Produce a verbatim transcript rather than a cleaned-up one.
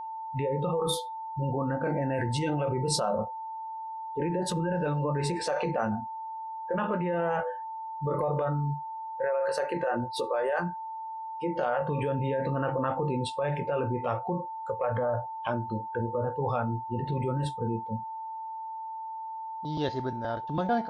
dia itu harus menggunakan energi yang lebih besar. Jadi dia sebenarnya dalam kondisi kesakitan. Kenapa dia berkorban rela kesakitan? Supaya kita, tujuan dia itu menakut-nakutin supaya kita lebih takut kepada hantu daripada Tuhan. Jadi tujuannya seperti itu. Iya sih benar. Cuman kan